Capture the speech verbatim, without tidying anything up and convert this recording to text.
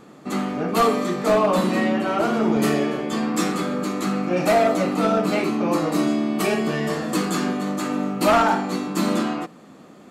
And most are gone and unaware. They have the fun they call them.